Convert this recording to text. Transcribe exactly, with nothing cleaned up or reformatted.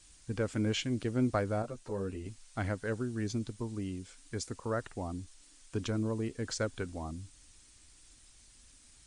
The definition given by that authority, I have every reason to believe, is the correct one, the generally accepted one.